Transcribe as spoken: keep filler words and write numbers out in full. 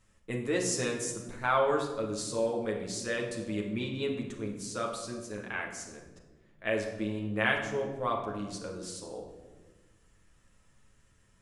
In this sense, the powers of the soul may be said to be a medium between substance and accident, as being natural properties of the soul.